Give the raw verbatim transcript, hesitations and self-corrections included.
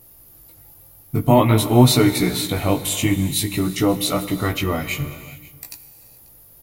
The partners also exist to help students secure jobs after graduation.